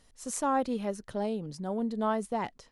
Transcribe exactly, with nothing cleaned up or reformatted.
Society has claims, no one denies that.